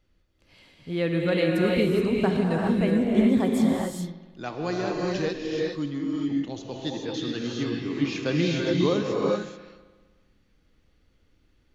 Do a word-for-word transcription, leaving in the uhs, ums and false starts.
Et euh, le vol a été opéré donc par une compagnie émiratie. La Royal Jet, connue pour transporter des personnalités ou de riches familles du Golfe,